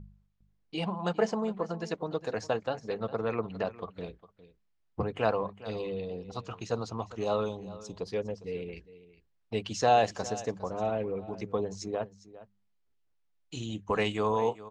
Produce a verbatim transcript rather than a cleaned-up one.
Y es- me parece muy importante ese punto que resaltas de no perder la humildad, porque, porque claro, eh, nosotros quizás nos hemos criado en situaciones de, de quizá escasez temporal o algún tipo de necesidad, y por ello